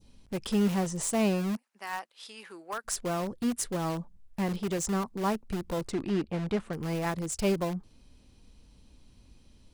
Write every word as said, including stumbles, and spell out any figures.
The king has a saying that he who works well eats well, and he does not like people to eat indifferently at his table.